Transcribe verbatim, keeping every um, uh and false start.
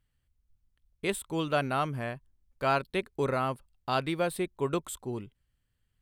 ਇਸ ਸਕੂਲ ਦਾ ਨਾਮ ਹੈ ਕਾਰਤਿਕ ਉਰਾਂਵ ਆਦਿਵਾਸੀ ਕੁਡੁਖ ਸਕੂਲ।